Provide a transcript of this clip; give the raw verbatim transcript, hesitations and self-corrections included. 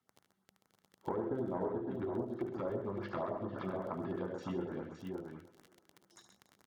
Heute lautet die Berufsbezeichnung staatlich anerkannte Erzieherin.